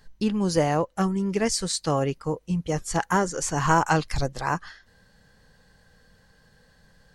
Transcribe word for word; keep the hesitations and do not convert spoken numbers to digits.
Il museo ha un ingresso storico in piazza Az-Zaha al-Qadra